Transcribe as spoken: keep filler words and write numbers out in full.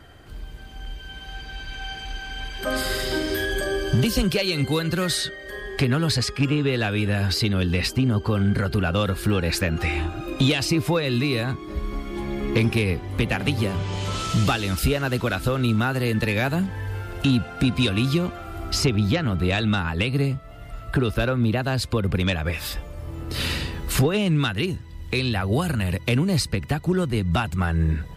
Dicen que hay encuentros que no los escribe la vida, sino el destino con rotulador fluorescente. Y así fue el día en que Petardilla, valenciana de corazón y madre entregada, y Pipiolillo, sevillano de alma alegre, cruzaron miradas por primera vez. Fue en Madrid, en la Warner, en un espectáculo de Batman.